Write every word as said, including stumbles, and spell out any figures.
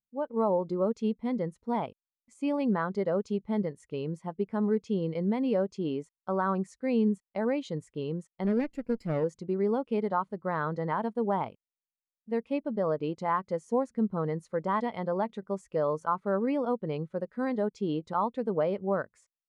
What role do O T pendants play? Ceiling-mounted O T pendant schemes have become routine in many O Ts, allowing screens, aeration schemes, and electrical tows to be relocated off the ground and out of the way. Their capability to act as source components for data and electrical skills offer a real opening for the current O T to alter the way it works.